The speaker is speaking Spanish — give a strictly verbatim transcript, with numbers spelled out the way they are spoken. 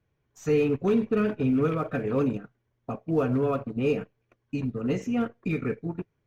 Se encuentran en Nueva Caledonia, Papúa Nueva Guinea, Indonesia y República